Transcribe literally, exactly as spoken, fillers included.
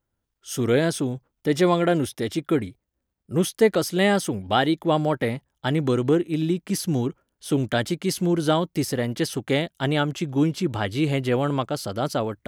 सुरय आसूं, तेचे वांगडा नुस्त्याची कडी. नुस्तें कसलेंय आसूं बारीक वा मोटें, आनी बरबर इल्ली किसमूर, सुंगटांची किसमूर जावं तिसऱ्यांचें सुकें आनी आमची गोंयची भाजी हें जेवण म्हाका सदांच आवडटा.